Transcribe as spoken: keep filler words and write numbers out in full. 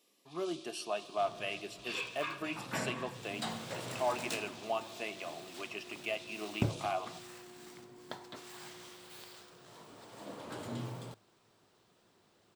really dislike about Vegas is every single thing is targeted at one thing only, which is to get you to leave a pile of